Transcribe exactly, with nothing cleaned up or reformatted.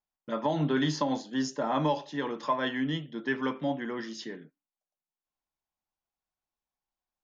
La vente de licences vise à amortir le travail unique de développement du logiciel.